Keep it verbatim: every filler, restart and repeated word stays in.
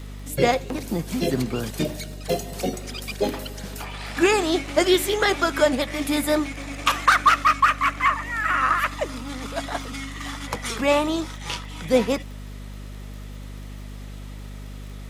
Is that hypnotism book? Granny, have you seen my book on hypnotism? Granny, the hip...